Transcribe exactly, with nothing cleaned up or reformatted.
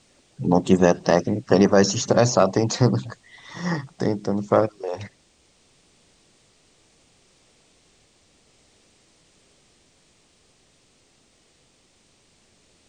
não tiver técnica, ele vai se estressar tentando, tentando fazer.